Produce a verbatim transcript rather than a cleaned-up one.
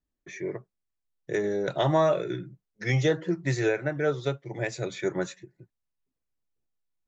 çalışıyorum. Ee, ama güncel Türk dizilerinden biraz uzak durmaya çalışıyorum açıkçası.